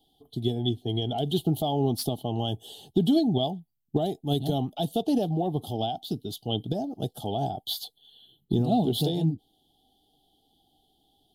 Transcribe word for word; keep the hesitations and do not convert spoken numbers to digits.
to get anything in. I've just been following stuff online. They're doing well, right? Like, yeah. um, I thought they'd have more of a collapse at this point, but they haven't like collapsed. You know, no, they're staying.